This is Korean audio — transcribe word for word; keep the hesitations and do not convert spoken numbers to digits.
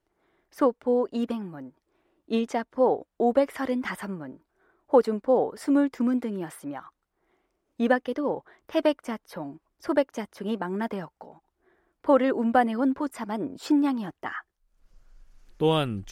소포 이백 문, 일자포 오백삼십오 문, 호중포 이십이 문 등이었으며 이 밖에도 태백자총, 소백자총이 망라되었고 포를 운반해온 포차만 쉰 량이었다. 또한